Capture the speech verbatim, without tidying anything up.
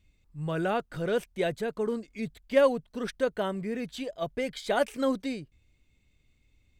मला खरंच त्याच्याकडून इतक्या उत्कृष्ट कामगिरीची अपेक्षाच नव्हती.